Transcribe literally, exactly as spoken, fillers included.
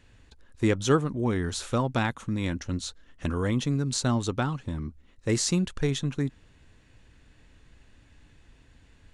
The observant warriors fell back from the entrance, and arranging themselves about him, they seemed patiently